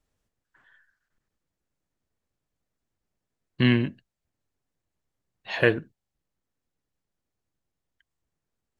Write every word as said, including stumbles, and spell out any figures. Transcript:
امم. حلو.